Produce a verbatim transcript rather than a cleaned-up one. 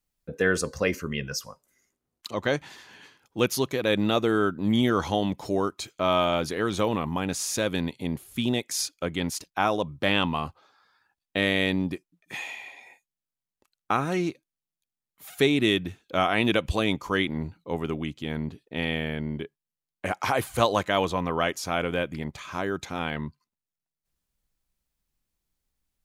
but there's a play for me in this one. Okay. Let's look at another near home court. Uh, is Arizona minus seven in Phoenix against Alabama. And I faded. Uh, I ended up playing Creighton over the weekend, and I felt like I was on the right side of that the entire time.